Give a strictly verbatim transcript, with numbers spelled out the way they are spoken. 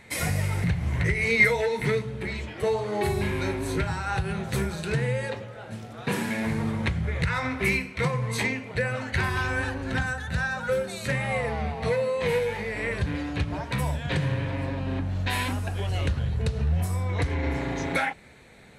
All the people that try to sleep, I'm equal to them, I'm not ever saying, oh yeah. Back.